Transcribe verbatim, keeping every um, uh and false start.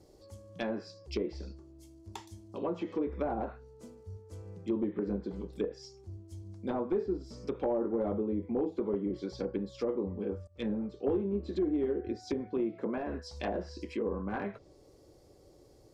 as JSON. Now once you click that, you'll be presented with this. Now this is the part where I believe most of our users have been struggling with, and all you need to do here is simply Command S if you're on Mac,